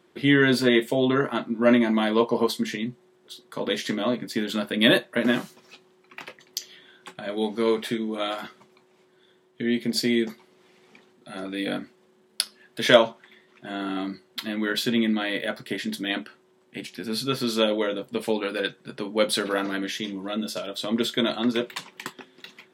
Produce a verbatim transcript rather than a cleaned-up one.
Here is a folder on, running on my local host machine. It's called H T M L. You can see there's nothing in it right now. I will go to, uh, here you can see uh, the, uh, the shell. Um, and we're sitting in my applications M A M P. H T M L. This, this is uh, where the, the folder that, it, that the web server on my machine will run this out of. So I'm just going to unzip